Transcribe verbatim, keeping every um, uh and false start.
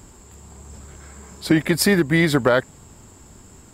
So you can see the bees are back